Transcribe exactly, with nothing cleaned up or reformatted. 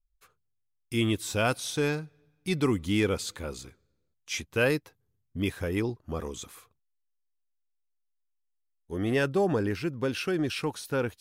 Инициация и другие рассказы. Читает Михаил Морозов. У меня дома лежит большой мешок старых